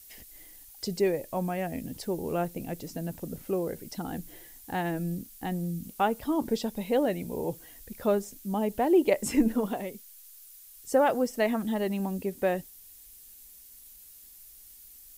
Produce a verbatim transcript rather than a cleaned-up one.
to do it on my own at all. I think I just end up on the floor every time. Um, and I can't push up a hill anymore because my belly gets in the way. So at Worcester, they haven't had anyone give birth